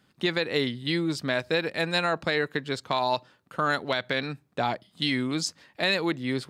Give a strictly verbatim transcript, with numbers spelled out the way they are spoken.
give it a use method, and then our player could just call current weapon dot use, and it would use